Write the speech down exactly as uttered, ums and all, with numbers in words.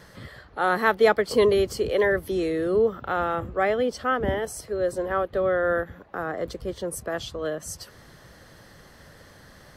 uh, have the opportunity to interview uh, Riley Thomas, who is an outdoor uh, education specialist.